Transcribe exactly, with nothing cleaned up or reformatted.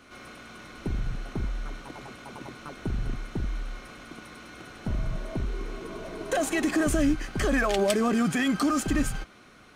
助けてください。彼らは我々を全員殺す気です。